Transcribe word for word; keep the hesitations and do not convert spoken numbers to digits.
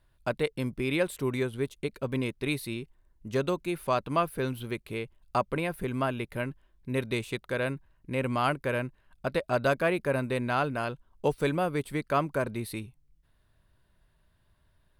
ਅਤੇ imperial studios ਵਿੱਚ ਇੱਕ ਅਭਿਨੇਤਰੀ ਸੀ, ਜਦੋਂ ਕਿ ਫਾਤਮਾ ਫਿਲਮਜ਼ ਵਿਖੇ ਆਪਣੀਆਂ ਫਿਲਮਾਂ ਲਿਖਣ, ਨਿਰਦੇਸ਼ਿਤ ਕਰਨ, ਨਿਰਮਾਣ ਕਰਨ ਅਤੇ ਅਦਾਕਾਰੀ ਕਰਨ ਦੇ ਨਾਲ ਨਾਲ ਉਹ ਫਿਲਮਾਂ ਵਿੱਚ ਵੀ ਕੰਮ ਕਰਦੀ ਸੀ।